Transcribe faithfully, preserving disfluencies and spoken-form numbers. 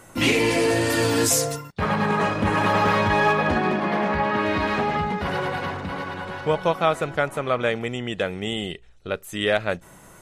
News.หัวข้อข่าวสำคัญสำหรับแรงมื้อนี้มีดังนี้รัสเซียหัด